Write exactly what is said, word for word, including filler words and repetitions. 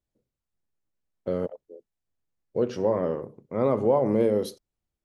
Euh, ouais, tu vois, euh, rien à voir, mais euh,